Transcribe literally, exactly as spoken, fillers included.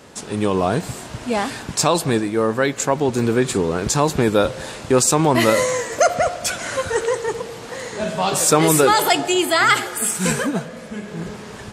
in your life yeah. tells me that you're a very troubled individual, and it tells me that you're someone that someone it that smells like these ass.